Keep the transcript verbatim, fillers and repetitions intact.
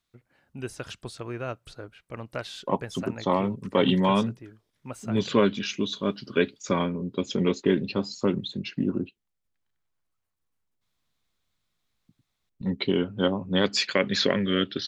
dessa responsabilidade, percebes? Para não estás a pensar naquilo, porque bei é muito Iman cansativo. musst Massacre. du halt die Schlussrate direkt zahlen und das, wenn du das Geld nicht hast, ist halt ein bisschen schwierig. Okay, ja. Ne, hat sich gerade nicht so angehört, dass